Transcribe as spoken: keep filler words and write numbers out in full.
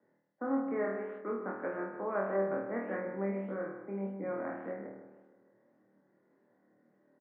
Samuti jääb üks prussakasest poole tee pealt terve ning mõistuse miniti ei ole selge.